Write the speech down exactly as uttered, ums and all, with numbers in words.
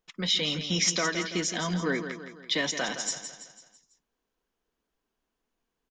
machine, he started his own group, Just Us.